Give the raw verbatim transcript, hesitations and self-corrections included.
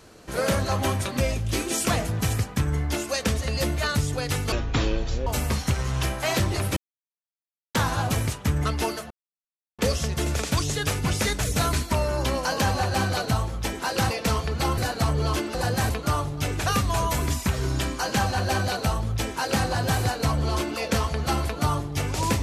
Girl, I want to make you sweat. Sweat till you can't sweat no more. And if you out, I'm gonna push it, push it, push it some more. A la la la la long, a la long, long, la long, long, la la long. Come on. A la la la la long, a la la la la long, long, long, long, long.